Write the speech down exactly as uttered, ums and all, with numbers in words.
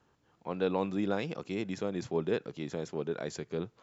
on the laundry line okay this one is folded okay this one is folded I circle